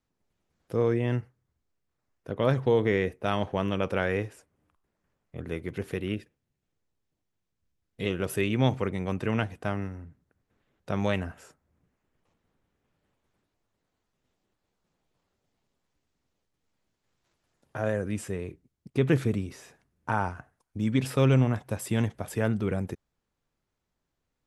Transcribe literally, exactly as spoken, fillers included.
¿Todo bien? ¿Te acuerdas del juego que estábamos jugando la otra vez? El de qué preferís. Eh, lo seguimos porque encontré unas que están tan buenas. A ver, dice, ¿qué preferís? A. Vivir solo en una estación espacial durante